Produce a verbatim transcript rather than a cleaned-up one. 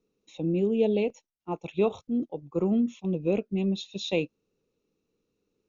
famyljelid hat rjochten op grûn fan de wurknimmersfersikering.